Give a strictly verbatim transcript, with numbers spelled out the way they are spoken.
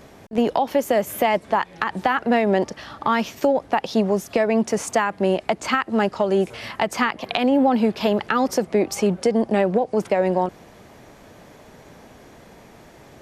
The officer said that at that moment, I thought that he was going to stab me, attack my colleague, attack anyone who came out of Boots who didn't know what was going on.